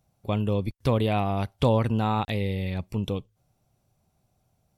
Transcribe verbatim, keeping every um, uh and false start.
quando Victoria torna e appunto